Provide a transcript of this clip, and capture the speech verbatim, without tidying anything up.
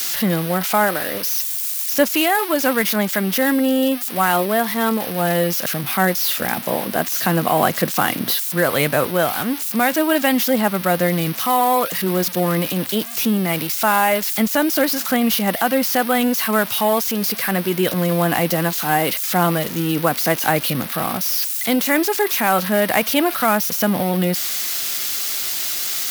you know, were farmers. Sophia was originally from Germany, while Wilhelm was from Hartstraubel. That's kind of all I could find, really, about Wilhelm. Martha would eventually have a brother named Paul, who was born in eighteen ninety-five, and some sources claim she had other siblings. However, Paul seems to kind of be the only one identified from the websites I came across. In terms of her childhood, I came across some old news.